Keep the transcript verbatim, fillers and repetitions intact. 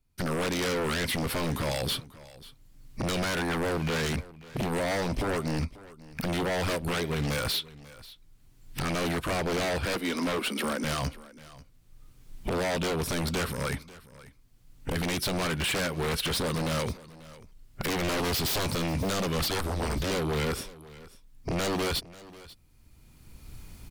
in the radio or answering the phone calls. No matter your role today, you're all important, and you all help greatly in this. I know you're probably all heavy in emotions right now. We'll all deal with things differently. If you need somebody to chat with, just let me know. Even though this is something none of us ever want to deal with, know this.